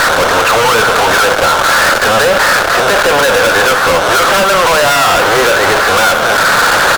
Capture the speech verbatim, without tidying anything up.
종로에서 보기로 했다. 근데 진짜 때문에 내가 늦었어. 이렇게 하는 거야 이해가 되겠지만